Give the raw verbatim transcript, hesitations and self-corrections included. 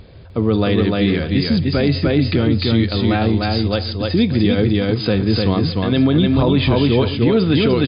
a related, related video. This is this basically, is basically going, going to allow you to select a specific video, video say this, say one, this one, and then when and you then publish your short, short, viewers of the short